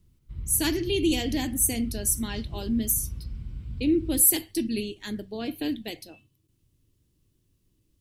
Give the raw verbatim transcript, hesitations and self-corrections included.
Suddenly the elder at the centre smiled almost imperceptibly, and the boy felt better.